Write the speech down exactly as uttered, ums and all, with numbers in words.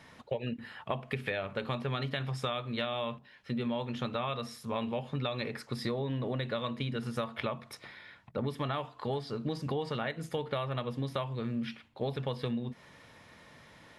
Kommen abgefährt. Da konnte man nicht einfach sagen, ja, sind wir morgen schon da? Das waren wochenlange Exkursionen ohne Garantie, dass es auch klappt. Da muss man auch groß, muss ein großer Leidensdruck da sein, aber es muss auch eine große Portion Mut.